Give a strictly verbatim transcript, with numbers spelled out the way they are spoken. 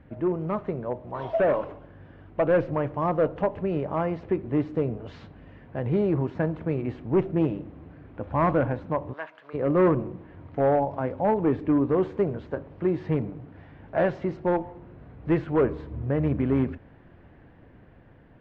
do nothing of myself, but as my Father taught me, I speak these things, and he who sent me is with me. The Father has not left me alone, for I always do those things that please him. As he spoke these words, many believed.